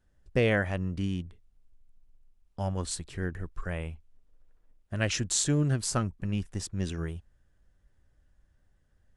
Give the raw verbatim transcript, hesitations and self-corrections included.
bear had indeed almost secured her prey, and I should soon have sunk beneath this misery.